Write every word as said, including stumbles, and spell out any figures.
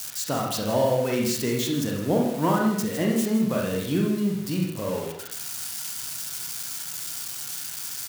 Stops at all wage stations and won't run to anything but a Union Depot.